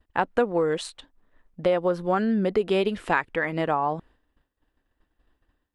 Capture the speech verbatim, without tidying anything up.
At the worst, there was one mitigating factor in it all.